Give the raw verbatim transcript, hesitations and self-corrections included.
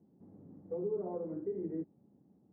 చదువు రావడం అంటే ఇదే.